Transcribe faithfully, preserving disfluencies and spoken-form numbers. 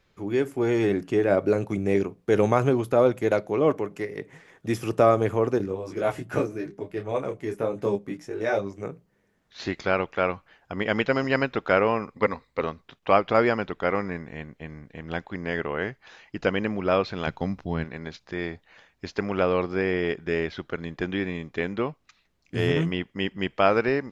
Jugué fue el que era blanco y negro, pero más me gustaba el que era color porque disfrutaba mejor de los gráficos del Pokémon, aunque estaban todo pixeleados, ¿no? Sí, claro, claro. A mí, a mí también ya me tocaron, bueno, perdón, to- to- todavía me tocaron en, en, en, en blanco y negro, ¿eh? Y también emulados en la compu, en, en este, este emulador de, de Super Nintendo y de Nintendo. Eh, Ujú. mi, mi, mi padre